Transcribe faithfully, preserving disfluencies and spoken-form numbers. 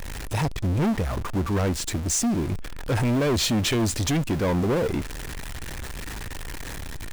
that no doubt would rise to the ceiling, unless you chose to drink it on the way.